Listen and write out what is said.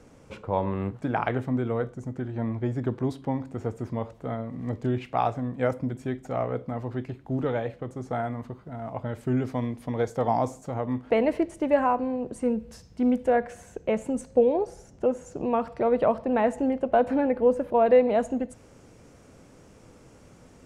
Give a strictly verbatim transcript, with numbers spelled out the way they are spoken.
kommen. Die Lage von den Leuten ist natürlich ein riesiger Pluspunkt. Das heißt, es macht äh, natürlich Spaß, im ersten Bezirk zu arbeiten, einfach wirklich gut erreichbar zu sein, einfach äh, auch eine Fülle von, von Restaurants zu haben. Benefits, die wir haben, sind die Mittagsessensbons. Das macht, glaube ich, auch den meisten Mitarbeitern eine große Freude im ersten Bezirk.